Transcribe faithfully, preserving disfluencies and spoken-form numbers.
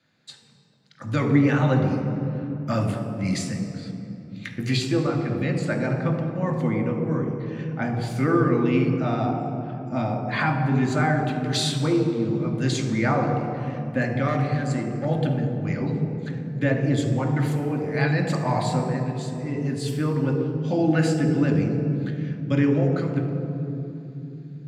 the reality of these things. If you're still not convinced, I got a couple more for you. Don't worry. I thoroughly uh, uh, have the desire to persuade you of this reality, that God has an ultimate will that is wonderful and it's awesome and it's it's filled with holistic living, but it won't come to